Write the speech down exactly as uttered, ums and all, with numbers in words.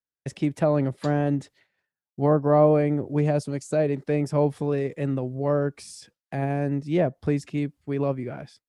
Just keep telling a friend. We're growing. We have some exciting things, hopefully, in the works. And yeah, please keep, we love you guys.